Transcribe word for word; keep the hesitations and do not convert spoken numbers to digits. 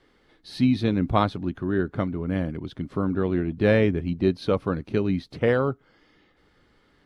season and possibly career come to an end. It was confirmed earlier today that he did suffer an Achilles tear